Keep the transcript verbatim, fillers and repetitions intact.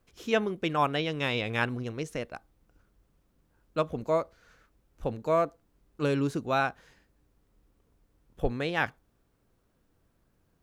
เฮียมึงไปนอนได้ยังไงอ่ะงานมึงยังไม่เสร็จอ่ะแล้วผมก็ผมก็เลยรู้สึกว่าผมไม่อยาก